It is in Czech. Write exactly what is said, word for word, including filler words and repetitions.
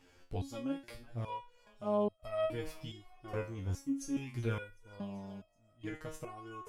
pozemek právě v té rodné vesnici, kde Jirka strávil